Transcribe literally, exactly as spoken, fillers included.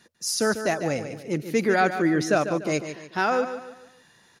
surf that wave and figure out for yourself, okay, how